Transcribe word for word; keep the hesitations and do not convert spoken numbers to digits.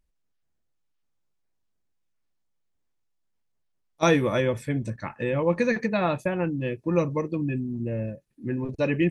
ايوه ايوه فهمتك. هو كده كده فعلا كولر برضو من ال- من المدربين